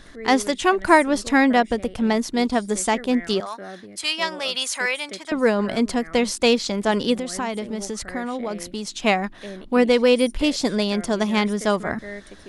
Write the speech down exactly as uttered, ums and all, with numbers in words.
As the trump card was turned up at the commencement of the second deal, two young ladies hurried into the room and took their stations on either side of Missus Colonel Wugsby's chair, where they waited patiently until the hand was over.